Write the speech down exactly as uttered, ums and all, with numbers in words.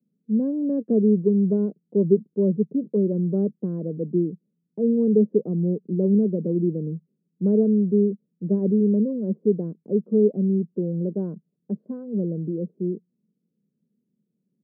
ꯅꯪꯅ ꯀꯔꯤꯒꯨꯝꯕ COVID positive ꯑꯣꯏꯔꯝꯕ ꯇꯥꯔꯕꯗꯤ ꯑꯩꯉꯣꯟꯗꯁꯨ ꯑꯃꯨꯛ ꯂꯧꯅꯒꯗꯧꯔꯤꯕꯅꯤ, ꯃꯔꯝꯗꯤ ꯒꯥꯔꯤ ꯃꯅꯨꯡ ꯑꯁꯤꯗ ꯑꯩꯈꯣꯏ ꯑꯅꯤ ꯇꯣꯡꯂꯒ ꯑꯁꯥꯡꯕ ꯂꯝꯕꯤ ꯑꯁꯤ